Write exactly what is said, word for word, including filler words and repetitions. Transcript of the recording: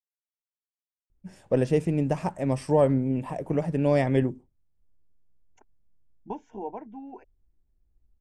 ولا شايف ان ده حق مشروع من حق كل واحد ان هو يعمله؟ بص هو برضو